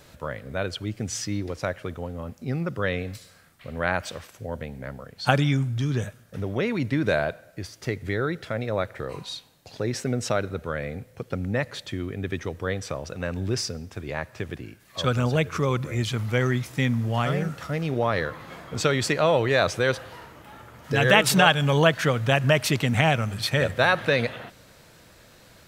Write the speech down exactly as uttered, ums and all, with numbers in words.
brain. And that is, we can see what's actually going on in the brain when rats are forming memories. How do you do that? And the way we do that is to take very tiny electrodes, place them inside of the brain, put them next to individual brain cells, and then listen to the activity. So an electrode is a very thin wire? Tiny, tiny wire. And so you see, oh yes, there's... Now there's that's not an electrode, that Mexican hat on his head. Yeah, that thing...